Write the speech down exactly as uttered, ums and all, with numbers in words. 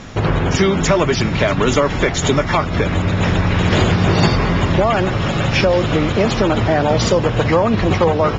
Two television cameras are fixed in the cockpit. One showed the instrument panel so that the drone controller